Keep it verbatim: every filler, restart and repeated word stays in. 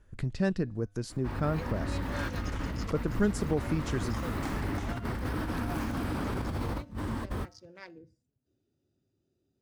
contented with this new conquest, but the principal features of internacionales.